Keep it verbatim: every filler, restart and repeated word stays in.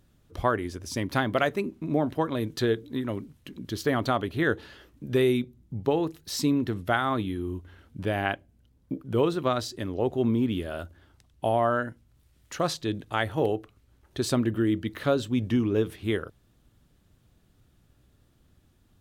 parties at the same time. But I think more importantly, to you know, to, to stay on topic here, they both seem to value that those of us in local media are trusted, I hope, to some degree because we do live here.